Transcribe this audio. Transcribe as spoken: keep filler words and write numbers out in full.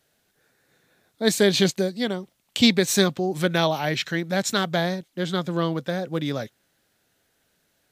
Like I said, it's just the, you know, keep it simple, vanilla ice cream. That's not bad. There's nothing wrong with that. What do you like?